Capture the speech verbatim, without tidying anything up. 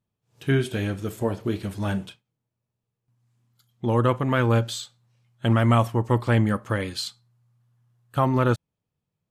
Tuesday of the fourth week of Lent. Lord, open my lips, and my mouth will proclaim your praise. Come, let us